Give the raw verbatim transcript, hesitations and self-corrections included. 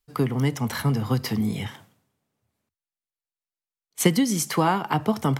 que l'on est en train de retenir. Ces deux histoires apportent un